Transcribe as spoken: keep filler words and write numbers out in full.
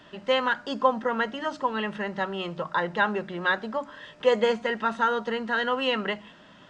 el tema y comprometidos con el enfrentamiento al cambio climático, que desde el pasado treinta de noviembre